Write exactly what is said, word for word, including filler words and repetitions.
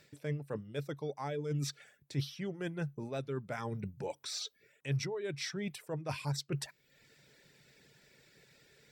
Thing from mythical islands to human leather-bound books. Enjoy a treat from the hospitality.